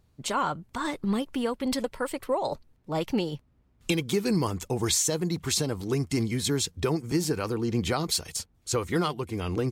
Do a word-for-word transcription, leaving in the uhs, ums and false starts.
job, but might be open to the perfect role, like me. In a given month, over seventy percent of LinkedIn users don't visit other leading job sites. So if you're not looking on LinkedIn,